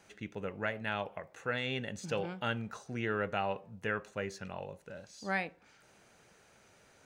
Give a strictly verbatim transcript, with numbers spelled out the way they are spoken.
people that right now are praying and still mm-hmm. unclear about their place in all of this. Right.